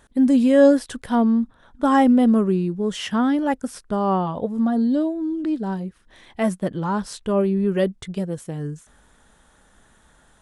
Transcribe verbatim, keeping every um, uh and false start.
In the years to come, thy memory will shine like a star over my lonely life, as that last story we read together says.